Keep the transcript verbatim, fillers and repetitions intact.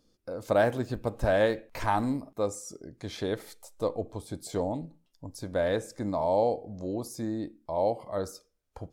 Freiheitliche Partei kann das Geschäft der Opposition und sie weiß genau, wo sie auch als